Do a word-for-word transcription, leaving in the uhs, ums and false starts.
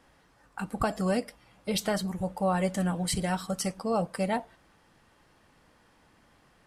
Abokatuek Estrasburgoko areto nagusira jotzeko aukera izango dute.